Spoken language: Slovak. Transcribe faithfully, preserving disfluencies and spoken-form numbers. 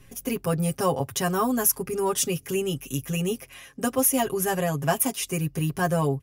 tri podnetov občanov na skupinu očných kliník i kliník doposiaľ uzavrel dvadsaťštyri prípadov.